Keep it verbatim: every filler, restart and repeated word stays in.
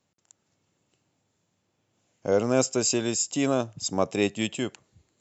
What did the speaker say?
эрнесто селестино смотреть ютуб